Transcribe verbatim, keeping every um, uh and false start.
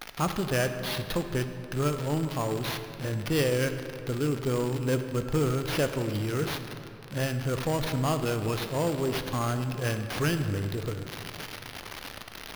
After that, she took it to her own house, and there the little girl lived with her several years, and her foster mother was always kind and friendly to her.